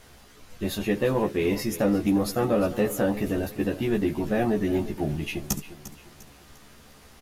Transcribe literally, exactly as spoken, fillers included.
Le società europee si stanno dimostrando all'altezza anche delle aspettative dei governi e degli enti pubblici.